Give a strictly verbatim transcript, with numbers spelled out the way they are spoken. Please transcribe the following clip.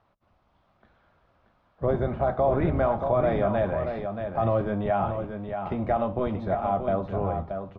Roedd yn rhagori mewn chwaraeon eraill pan oedd yn iau, cyn ganolbwyntio ar bêl-droed.